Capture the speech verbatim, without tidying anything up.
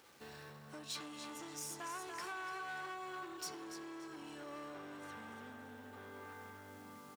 Oh Jesus, I come to you.